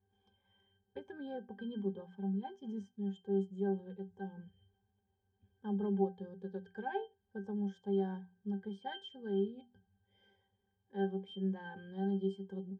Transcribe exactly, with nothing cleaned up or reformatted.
Поэтому я ее пока не буду оформлять. Единственное, что я сделаю, это обработаю вот этот край, потому что я накосячила и, в общем, да, я надеюсь, этого